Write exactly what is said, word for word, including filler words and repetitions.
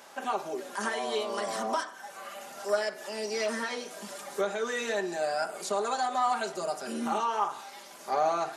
hay marxaba waa hay waxa weeyaan soo labada ma wax is dooratay ha ha